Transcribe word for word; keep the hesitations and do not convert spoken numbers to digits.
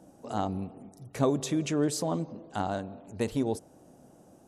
um, go to Jerusalem, uh, that he will